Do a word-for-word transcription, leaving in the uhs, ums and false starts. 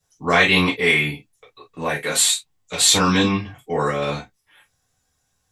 writing a like a, s- a sermon or a